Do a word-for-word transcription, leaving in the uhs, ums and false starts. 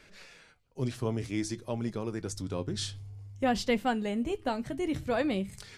Und ich freue mich riesig, Amelie Gallaudet, dass du da bist. Ja, Stefan Lendi, danke dir, ich freue mich.